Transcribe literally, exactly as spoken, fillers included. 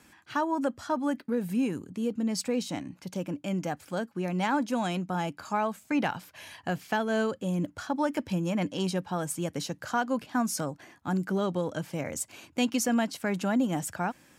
How will the public review the administration? To take an in-depth look, we are now joined by Carl Friedoff, a fellow in public opinion and Asia policy at the Chicago Council on Global Affairs. Thank you so much for joining us, Carl.